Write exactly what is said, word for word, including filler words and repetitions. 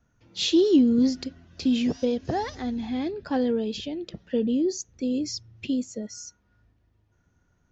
She used tissue paper and hand coloration to produce these pieces.